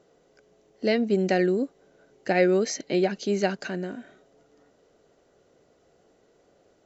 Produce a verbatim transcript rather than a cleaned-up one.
Lamb Vindaloo Gyros and Yakizakana